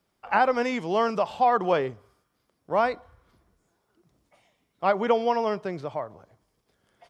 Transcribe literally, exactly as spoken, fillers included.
Adam and Eve learned the hard way, right? All right, we don't want to learn things the hard way.